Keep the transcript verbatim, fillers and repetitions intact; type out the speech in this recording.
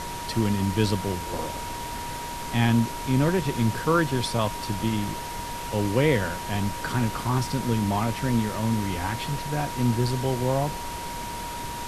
to an invisible world. And in order to encourage yourself to be aware and kind of constantly monitoring your own reaction to that invisible world,